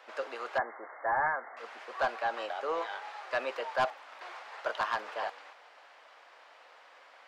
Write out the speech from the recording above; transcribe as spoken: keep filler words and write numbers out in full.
Untuk di hutan kita, di hutan kami itu, kami tetap pertahankan.